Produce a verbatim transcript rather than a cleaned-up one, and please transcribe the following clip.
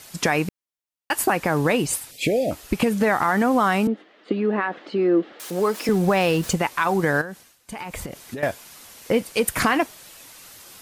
driving, that's like a race. Sure. Because there are no lines, so you have to work your way to the outer to exit. Yeah. It's it's kind of